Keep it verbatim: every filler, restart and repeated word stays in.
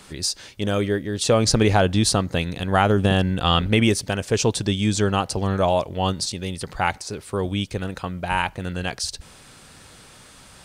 You know, you're, you're showing somebody how to do something, and rather than um, maybe it's beneficial to the user not to learn it all at once, you know, they need to practice it for a week and then come back, and then the next